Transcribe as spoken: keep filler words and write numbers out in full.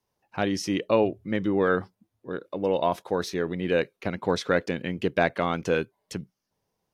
how do you see, oh, maybe we're we're a little off course here. We need to kind of course correct and, and get back on to to